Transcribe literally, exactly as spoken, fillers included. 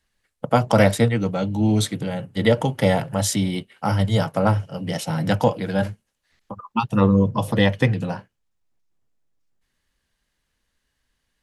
apa koreksinya juga bagus gitu kan. Jadi aku kayak masih ah ini apalah eh, biasa aja kok gitu kan. Nggak terlalu overreacting gitu lah.